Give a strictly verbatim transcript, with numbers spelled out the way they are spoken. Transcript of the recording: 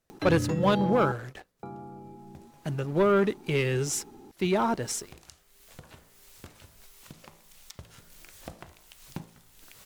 but it's one word, and the word is theodicy.